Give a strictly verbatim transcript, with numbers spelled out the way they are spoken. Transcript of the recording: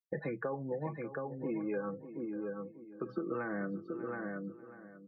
Cái thành công đúng không? Thành công thì thì thực sự là thực sự là